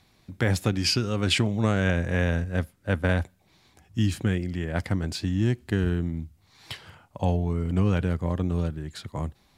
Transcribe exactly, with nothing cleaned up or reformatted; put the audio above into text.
bastardiserede versioner af, af, af, af hvad I F M A egentlig er, kan man sige, ikke? Og noget af det er godt, og noget af det er ikke så godt.